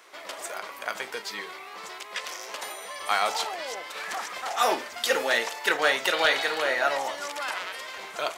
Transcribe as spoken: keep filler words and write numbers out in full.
I think that's you. Alright, I'll... Oh! Get away! Get away! Get away! Get away! I don't want... Uh.